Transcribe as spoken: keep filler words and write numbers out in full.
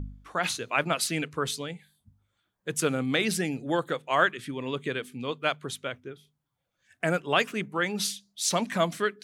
impressive. I've not seen it personally. It's an amazing work of art if you want to look at it from that perspective. And it likely brings some comfort